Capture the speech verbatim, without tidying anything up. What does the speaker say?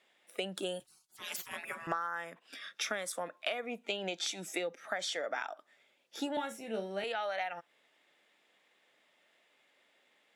thinking, transform your mind, transform everything that you feel pressure about. He wants you to lay all of that on